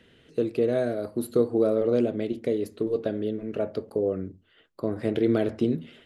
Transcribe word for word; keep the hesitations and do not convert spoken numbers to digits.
el que era justo jugador del América y estuvo también un rato con, con Henry Martín.